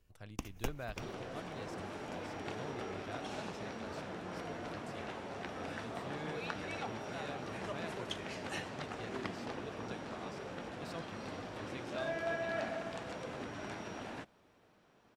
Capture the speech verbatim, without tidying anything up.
Centralité de Marie en milieu